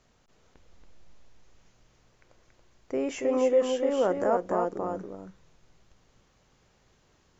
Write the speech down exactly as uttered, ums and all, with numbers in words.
ты еще не решила да падла